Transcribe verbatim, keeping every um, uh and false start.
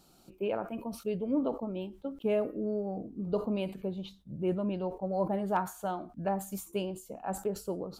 ela tem construído um documento, que é o documento que a gente denominou como Organização da Assistência às Pessoas